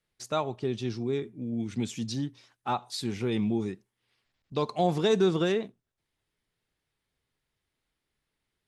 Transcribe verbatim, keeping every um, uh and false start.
Star auquel j'ai joué où je me suis dit, ah, ce jeu est mauvais. Donc, en vrai de vrai,